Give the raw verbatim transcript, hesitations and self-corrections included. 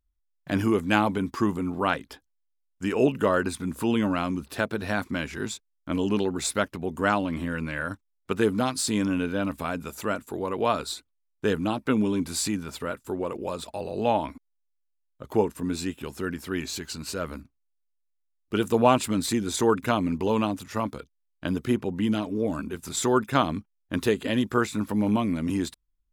and who have now been proven right. The old guard has been fooling around with tepid half measures and a little respectable growling here and there, but they have not seen and identified the threat for what it was. They have not been willing to see the threat for what it was all along. A quote from Ezekiel thirty-three, six and seven. But if the watchmen see the sword come and blow not the trumpet, and the people be not warned, if the sword come and take any person from among them, he is